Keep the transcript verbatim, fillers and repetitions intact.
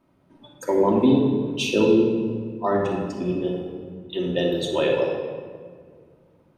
Colombia, Chile, Argentina, and Venezuela.